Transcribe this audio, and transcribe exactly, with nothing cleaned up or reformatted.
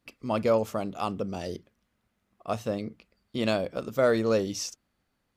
my girlfriend and a mate, I think, you know, at the very least,